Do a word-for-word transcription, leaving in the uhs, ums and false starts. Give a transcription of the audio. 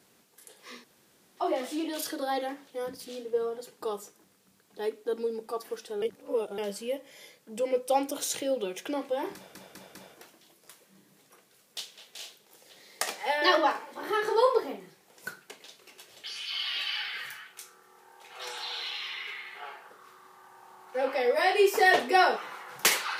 Oh ja, zie jullie dat schilderij daar? Ja, dat zien jullie wel. Dat is mijn kat. Kijk, dat moet je mijn kat voorstellen. Oh, ja, zie je? Door mijn tante geschilderd. Knap, hè? Uh, nou, wacht. We gaan gewoon beginnen. Oké, okay, ready, set, go!